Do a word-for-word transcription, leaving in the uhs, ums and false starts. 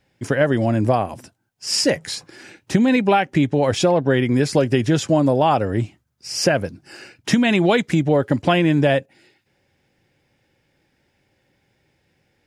for everyone involved. Six, too many black people are celebrating this like they just won the lottery. Seven, too many white people are complaining that